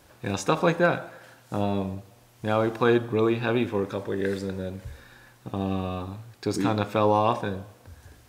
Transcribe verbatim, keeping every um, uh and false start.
you know, stuff like that. Um, yeah, we played really heavy for a couple of years, and then uh, just kind of fell off, and